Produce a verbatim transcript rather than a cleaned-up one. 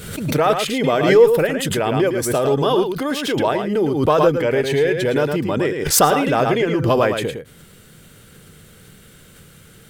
દ્રાક્ષની વાડીઓ French ગ્રામ્ય વિસ્તારોમાં ઉત્કૃષ્ટ વાઇનનું ઉત્પાદન કરે છે, જેનાથી મને સારી લાગણી અનુભવાય છે.